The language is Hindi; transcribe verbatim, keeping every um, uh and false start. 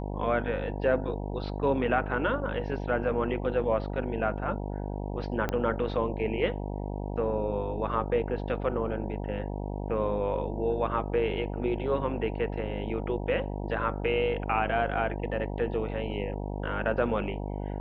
और जब उसको मिला था ना, एस एस राजामौली को जब ऑस्कर मिला था उस नाटू नाटू सॉन्ग के लिए, तो वहाँ पे क्रिस्टोफर नोलन भी थे। तो वो वहाँ पे एक वीडियो हम देखे थे यूट्यूब पे, जहाँ पे आर आर आर के डायरेक्टर जो हैं ये राजामौली,